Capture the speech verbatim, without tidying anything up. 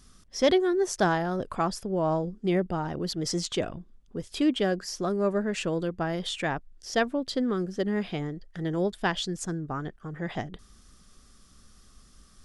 Sitting on the stile across the wall nearby was Missus Joe, with two jugs slung over her shoulder by a strap, several tin mugs in her hand, and an old-fashioned sunbonnet on her head.